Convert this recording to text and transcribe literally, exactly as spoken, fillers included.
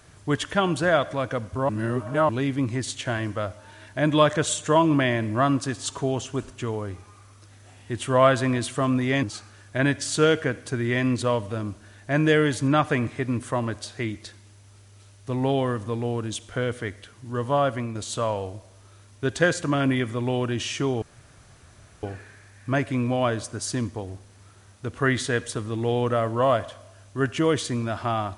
which comes out like a bright miracle leaving his chamber, and like a strong man runs its course with joy. Its rising is from the ends, and its circuit to the ends of them, and there is nothing hidden from its heat. The law of the Lord is perfect, reviving the soul. The testimony of the Lord is sure, making wise the simple. The precepts of the Lord are right, rejoicing the heart.